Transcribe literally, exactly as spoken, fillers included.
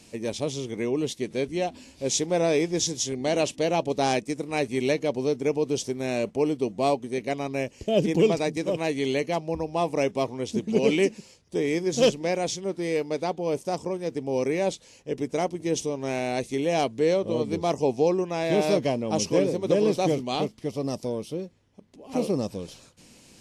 Για σας γριούλες και τέτοια. Ε, σήμερα η είδηση της ημέρας, πέρα από τα κίτρινα γυλαίκα που δεν τρέπονται στην ε, πόλη του ΠΑΟΚ και κάνανε κίνημα τα κίτρινα γυλαίκα, μόνο μαύρα υπάρχουν στην πόλη. Η είδηση της ημέρας είναι ότι μετά από επτά χρόνια τιμωρίας επιτράπηκε στον ε, Αχιλλέα Μπέο, τον δήμαρχο Βόλου, να ε, ασχοληθεί με το πρωτάθλημα. Ποιος τον αθώωσε? Ποιος τον αθώωσε?